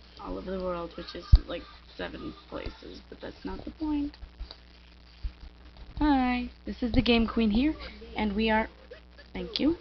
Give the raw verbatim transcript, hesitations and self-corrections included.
all over the world, which is like seven places, but that's not the point. Hi, this is the Game Queen here, and we are, thank you.